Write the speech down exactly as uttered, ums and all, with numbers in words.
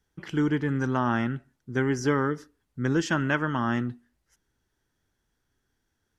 Included in the line, the reserve, Militia Nevermind.